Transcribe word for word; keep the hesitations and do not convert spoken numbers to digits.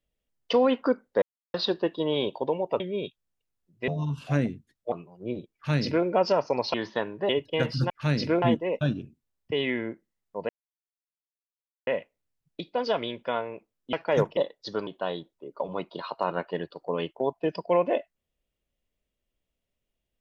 教育って最終的に子供たちに出るああ、はい。のに、自はい。分がじゃあその優先で経験しない、はい。自分はい。ないでっはい。ていうので、一旦じゃあ民間、社会を受けて自分みたいっていうか思いっきり働けるところへ行こうっていうところで、